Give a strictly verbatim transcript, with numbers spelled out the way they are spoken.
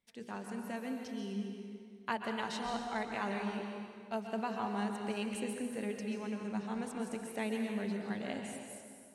twenty seventeen, at the National Art Gallery of the Bahamas, Banks is considered to be one of the Bahamas' most exciting emerging artists.